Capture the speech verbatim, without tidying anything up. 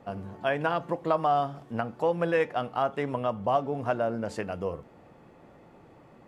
ay naproklama ng COMELEC ang ating mga bagong halal na senador.